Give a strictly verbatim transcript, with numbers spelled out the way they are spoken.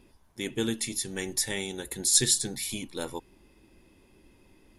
The ability to maintain a consistent heat level.